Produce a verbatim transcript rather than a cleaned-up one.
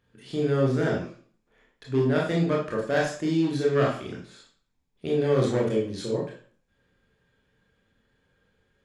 He knows them to be nothing but professed thieves and ruffians. He knows where they resort.